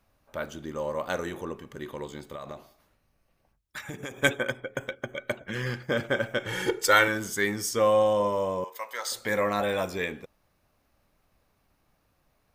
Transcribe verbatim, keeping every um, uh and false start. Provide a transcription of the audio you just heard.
Peggio di loro, ero io quello più pericoloso in strada. Cioè, nel senso, proprio a speronare la gente.